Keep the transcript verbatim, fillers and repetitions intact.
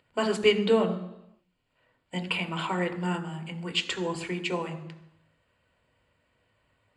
"That has been done." Then came a hurried murmur in which two or three joined.